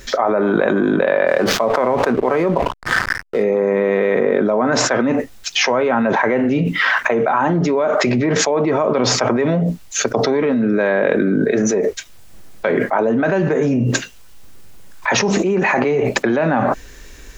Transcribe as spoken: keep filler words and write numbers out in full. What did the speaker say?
على الفترات القريبة. لو انا استغنيت شوية عن الحاجات دي هيبقى عندي وقت كبير فاضي هقدر استخدمه في تطوير الذات. طيب على المدى البعيد هشوف ايه الحاجات اللي انا